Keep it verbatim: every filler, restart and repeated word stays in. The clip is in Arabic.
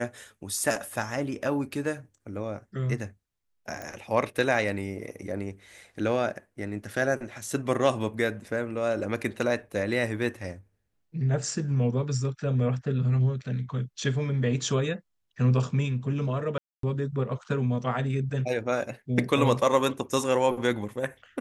والسقف عالي قوي كده، اللي هو ايه اه. ده. آه، الحوار طلع يعني يعني اللي هو يعني انت فعلا حسيت بالرهبة بجد، فاهم؟ اللي هو الاماكن طلعت ليها هيبتها يعني. نفس الموضوع بالظبط لما رحت الهرمونات، لان كنت شايفهم من بعيد شويه، كانوا ضخمين، كل ما اقرب الموضوع بيكبر اكتر، والموضوع عالي جدا. ايوه، فاهم. كل ما واه. تقرب انت بتصغر وهو بيكبر، فاهم.